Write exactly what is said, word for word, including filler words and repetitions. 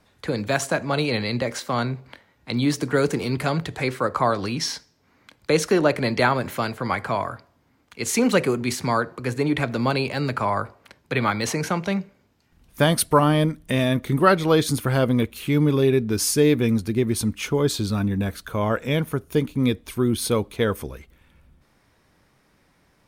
to invest that money in an index fund and use the growth in income to pay for a car lease. Basically like an endowment fund for my car. It seems like it would be smart because then you'd have the money and the car, but am I missing something? Thanks, Brian, and congratulations for having accumulated the savings to give you some choices on your next car and for thinking it through so carefully.